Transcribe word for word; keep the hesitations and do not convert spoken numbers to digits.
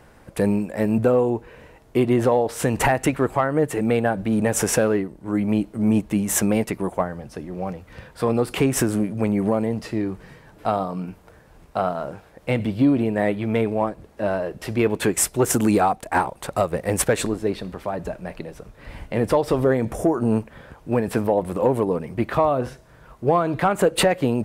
And, and though it is all syntactic requirements, it may not be necessarily re meet, meet the semantic requirements that you're wanting. So in those cases, when you run into um, uh, ambiguity in that, you may want uh, to be able to explicitly opt out of it, and specialization provides that mechanism. And it's also very important when it's involved with overloading, because one, concept checking